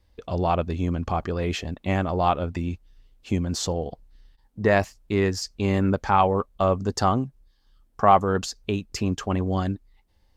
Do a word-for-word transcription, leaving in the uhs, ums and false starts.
a lot of the human population and a lot of the human soul. Death is in the power of the tongue. Proverbs eighteen twenty-one.